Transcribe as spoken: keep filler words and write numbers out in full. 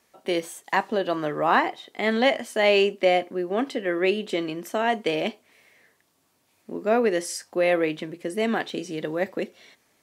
this applet on the right, and let's say that we wanted a region inside there. We'll go with a square region because they're much easier to work with.